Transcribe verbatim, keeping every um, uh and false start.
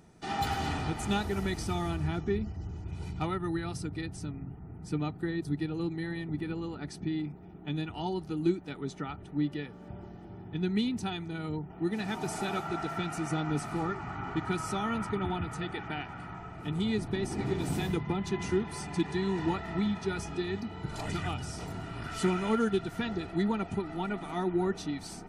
It's not going to make Sauron happy. However, we also get some some upgrades. We get a little Mirian, we get a little X P, and then all of the loot that was dropped we get. In the meantime, though, we're going to have to set up the defenses on this fort because Sauron's going to want to take it back. And he is basically going to send a bunch of troops to do what we just did to us. So in order to defend it, we want to put one of our war chiefs